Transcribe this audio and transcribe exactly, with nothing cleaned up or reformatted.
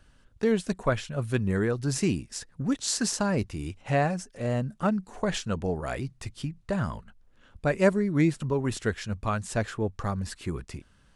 There's the question of venereal disease, which society has an unquestionable right to keep down by every reasonable restriction upon sexual promiscuity.